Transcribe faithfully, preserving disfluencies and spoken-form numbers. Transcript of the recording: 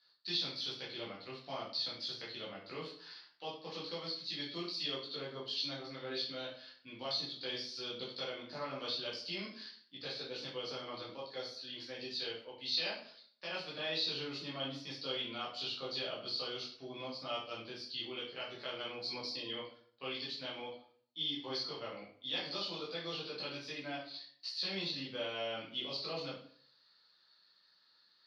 tysiąc trzysta kilometrów, ponad tysiąc trzysta kilometrów. Po początkowym sprzeciwie Turcji, o którego przyczynach rozmawialiśmy właśnie tutaj z doktorem Karolem Wasilewskim i też serdecznie polecamy wam ten podcast, link znajdziecie w opisie. Teraz wydaje się, że już niemal nic nie stoi na przeszkodzie, aby Sojusz Północnoatlantycki uległ radykalnemu wzmocnieniu politycznemu i wojskowemu. Jak doszło do tego, że te tradycyjne, wstrzemięźliwe i ostrożne